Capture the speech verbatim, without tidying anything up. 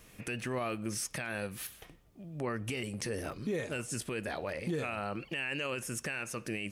the drugs kind of were getting to him. Yeah. Let's just put it that way. Yeah. Um, now, I know this is kind of something they